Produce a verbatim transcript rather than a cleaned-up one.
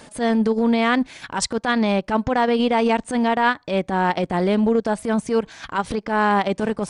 dugunean, askotan e, kanpora begira jartzen gara eta eta lehen burutazioan ziur Afrika etorriko